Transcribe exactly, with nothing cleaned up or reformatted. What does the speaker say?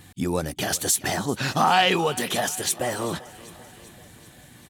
You wanna cast a spell? I want to cast a spell.